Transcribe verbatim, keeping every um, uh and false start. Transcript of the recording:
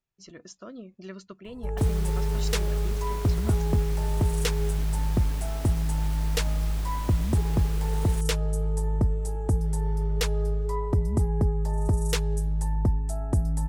Эстонии для выступления от имени восточноевропейских государств.